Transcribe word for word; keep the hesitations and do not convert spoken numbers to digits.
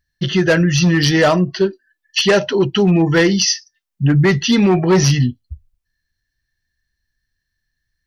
et qui est dans l'usine géante Fiat Automoveis de Betim au Brésil.